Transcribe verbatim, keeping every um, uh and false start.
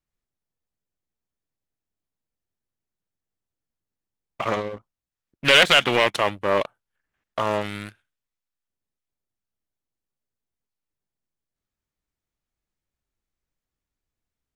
Uh, no, that's not the one I'm talking about. Um,